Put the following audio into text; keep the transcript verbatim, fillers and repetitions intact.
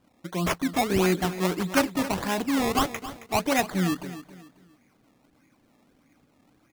Ospitaleetako ikerketa jarduerak ateratzen ditu.